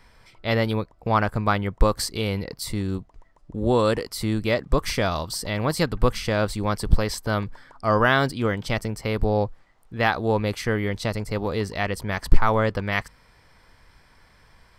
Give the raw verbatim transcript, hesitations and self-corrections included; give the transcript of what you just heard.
And then you want to combine your books into wood to get bookshelves. And once you have the bookshelves, you want to place them around your enchanting table. That will make sure your enchanting table is at its max power. The max